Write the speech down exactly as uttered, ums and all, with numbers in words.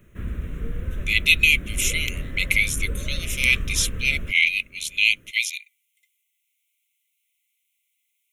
They did not perform because the qualified display pilot was not present.